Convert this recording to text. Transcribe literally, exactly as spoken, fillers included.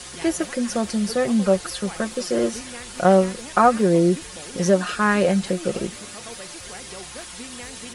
This of consulting certain books for purposes of augury is of high antiquity.